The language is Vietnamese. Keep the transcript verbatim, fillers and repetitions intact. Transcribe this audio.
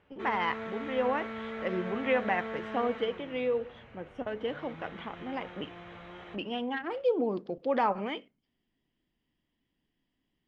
Bà bún riêu ấy, tại vì bún riêu bà phải sơ chế cái riêu, mà sơ chế không cẩn thận nó lại bị bị ngai ngái cái mùi của cua đồng ấy.